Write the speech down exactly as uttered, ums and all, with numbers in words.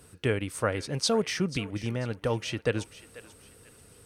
dirty phrase, and so it should be with the amount of dog shit that is